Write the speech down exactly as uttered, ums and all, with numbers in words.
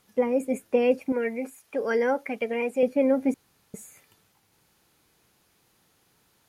applies stage models to allow categorization of species.